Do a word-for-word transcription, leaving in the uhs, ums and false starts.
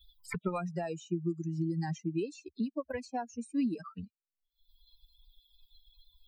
Сопровождающие выгрузили наши вещи и, попрощавшись, уехали.